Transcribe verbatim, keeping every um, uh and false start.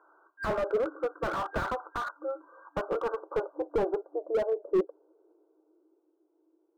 Allerdings muss man auch darauf achten, was unter das Prinzip der Subsidiarität